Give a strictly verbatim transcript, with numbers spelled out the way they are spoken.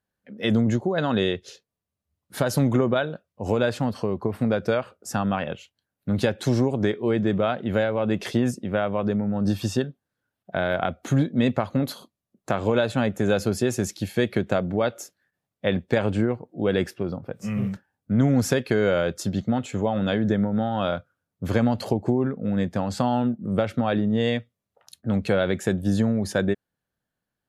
Et donc, du coup, ouais, non, les façon globale, relation entre cofondateurs, c'est un mariage. Donc, il y a toujours des hauts et des bas. Il va y avoir des crises, il va y avoir des moments difficiles. Euh, à plus, mais par contre, ta relation avec tes associés, c'est ce qui fait que ta boîte, elle perdure ou elle explose, en fait. Mmh. Nous, on sait que, euh, typiquement, tu vois, on a eu des moments euh, vraiment trop cool où on était ensemble, vachement alignés. Donc, euh, avec cette vision où ça dé...